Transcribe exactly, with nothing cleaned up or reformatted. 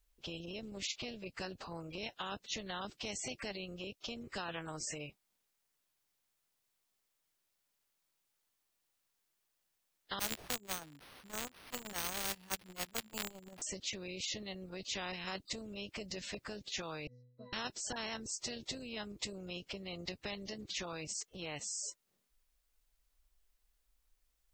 के लिए मुश्किल विकल्प होंगे। आप चुनाव कैसे करेंगे, किन कारणों से? Answer one. Not till now I have never been in a situation in which I had to make a difficult choice. Perhaps I am still too young to make an independent choice. Yes.